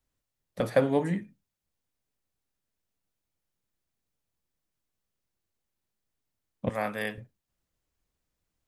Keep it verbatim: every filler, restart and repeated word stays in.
انت بتحب بابجي؟ ولا اعدادي؟